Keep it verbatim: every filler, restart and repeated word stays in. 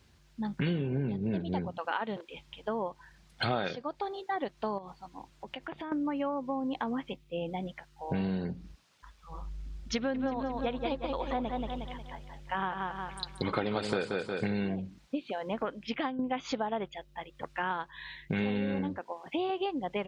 なんかやってみたことがあるんですけど、はい、仕事になるとそのお客さんの要望に合わせて何かこう、うん、あの自分のやりたいことを抑えなきゃいけなかったりとか、わかります、うん、ですよね。こう時間が縛られちゃったりとか、そういうなんかこう制限が出